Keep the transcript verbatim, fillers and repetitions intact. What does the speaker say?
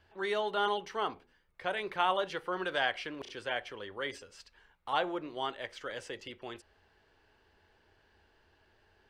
Real Donald Trump, cutting college affirmative action, which is actually racist. I wouldn't want extra S A T points.